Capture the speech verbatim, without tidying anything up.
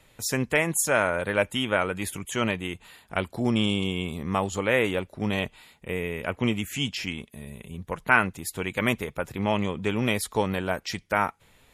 sentenza relativa alla distruzione di alcuni mausolei, alcune, eh, alcuni edifici eh, importanti storicamente, patrimonio dell'UNESCO nella città